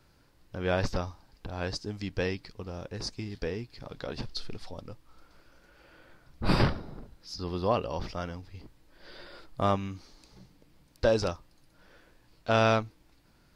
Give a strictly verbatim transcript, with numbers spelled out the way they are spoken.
Na, wie heißt der? Der heißt irgendwie Bake oder S G Bake. Oh Gott, ich habe zu viele Freunde. Sowieso alle offline irgendwie. Ähm, da ist er. Ähm,